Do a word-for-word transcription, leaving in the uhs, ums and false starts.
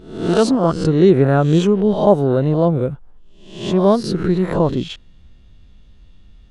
She doesn't want to live in our miserable hovel any longer. She wants a pretty cottage.